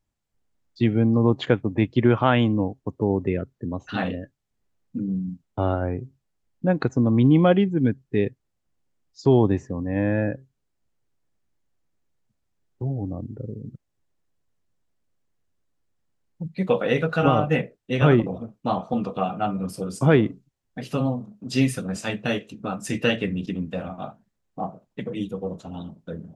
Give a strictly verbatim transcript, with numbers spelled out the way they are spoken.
自分のどっちかというとできる範囲のことでやってますはい。ね。うん。はい。なんかそのミニマリズムって、そうですよね。どうなんだろう結構やっぱ映画かな。まらね、映あ、はい、画とかも、まあ本とか何でもそうですけど、はい。人の人生のね、再体験、まあ追体験できるみたいなのが、まあ結構いいところかな、というの